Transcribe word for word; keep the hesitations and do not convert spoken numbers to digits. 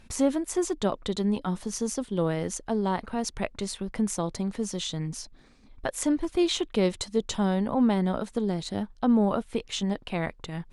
Services adopted in the offices of lawyers are likewise practised with consulting physicians, but sympathy should give to the tone or manner of the latter a more affectionate character,